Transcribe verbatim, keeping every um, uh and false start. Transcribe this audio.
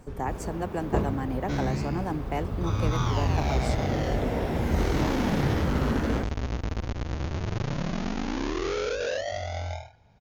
S'han de plantar de manera que la zona d'empelt no quede coberta pel sòl.